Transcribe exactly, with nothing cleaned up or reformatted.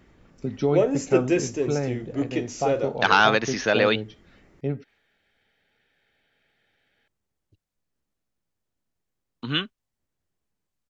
The joint what is the distance to Bukit Sedap? Ah, a ver si sale hoy. Uh-huh.